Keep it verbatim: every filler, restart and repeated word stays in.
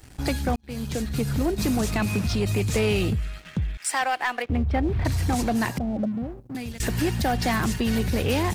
កិច្ចព្រមព្រៀងជនភៀសខ្លួនជាមួយកម្ពុជាទៀតទេសហរដ្ឋអាមេរិកនិងចិនស្ថិតក្នុងដំណាក់កាលដំបូងនៃលទ្ធភាពចរចាអំពីនុយក្លេអ៊ែរ